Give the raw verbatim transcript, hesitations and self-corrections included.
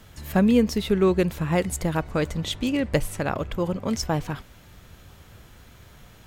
Familienpsychologin, Verhaltenstherapeutin, Spiegel-Bestseller-Autorin und Zweifach